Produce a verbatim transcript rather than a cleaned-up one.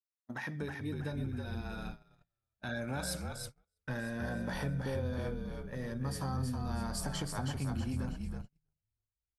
بحب جدا آه، الرسم. آه، بحب آه، آه، مثلا استكشف اماكن جديده.